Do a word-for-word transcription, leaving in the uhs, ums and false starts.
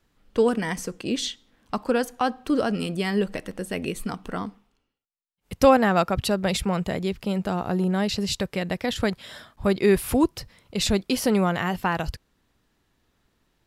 tornászok is, akkor az ad, tud adni egy ilyen löketet az egész napra. Tornával kapcsolatban is mondta egyébként a, a Lina, és ez is tök érdekes, hogy, hogy ő fut, és hogy iszonyúan elfáradt